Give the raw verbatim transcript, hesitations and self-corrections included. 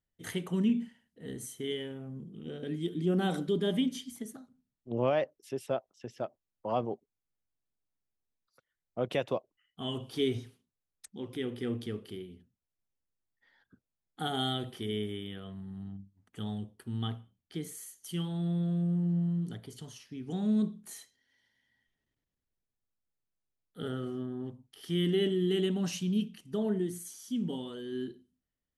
Très connu. Euh, c'est euh, euh, Leonardo da Vinci, c'est ça? Ouais, c'est ça, c'est ça. Bravo. Ok, à toi. Ok, ok, ok, ok, ok. Ah, ok. euh, donc, ma question, la question suivante. Euh, quel est l'élément chimique dans le symbole?